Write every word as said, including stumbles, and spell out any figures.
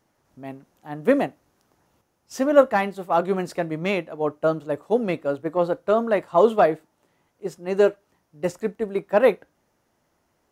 men and women. Similar kinds of arguments can be made about terms like homemakers, because a term like housewife is neither descriptively correct